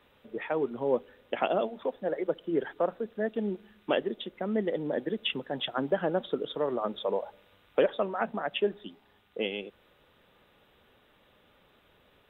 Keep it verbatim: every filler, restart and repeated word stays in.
بيحاول ان هو يحققه، وشفنا لعيبه كتير احترفت لكن ما قدرتش تكمل لان ما قدرتش ما كانش عندها نفس الاصرار اللي عند صلاح. فيحصل معاك مع تشيلسي إيه